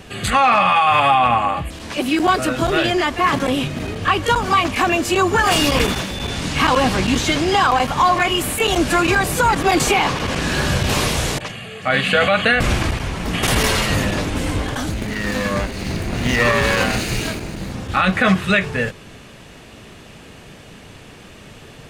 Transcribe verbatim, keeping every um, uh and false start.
Ah! If you want to pull nice. me in that badly, I don't mind coming to you willingly. However, you should know I've already seen through your swordsmanship. Are you sure about that? Yeah. Yeah. I'm conflicted.